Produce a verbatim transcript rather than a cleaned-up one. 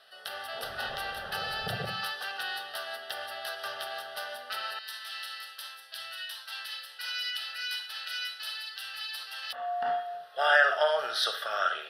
While on safari,